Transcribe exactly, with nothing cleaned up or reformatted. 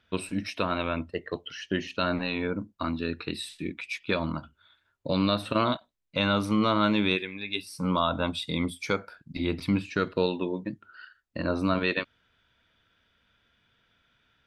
Dosu üç tane ben tek oturuşta üç tane yiyorum. Anca kesiyor. Küçük ya onlar. Ondan sonra en azından hani verimli geçsin madem şeyimiz çöp. Diyetimiz çöp oldu bugün. En azından verim